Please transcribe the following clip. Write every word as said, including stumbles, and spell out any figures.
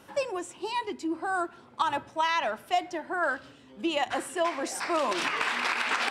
Nothing was handed to her on a platter, fed to her via a silver spoon.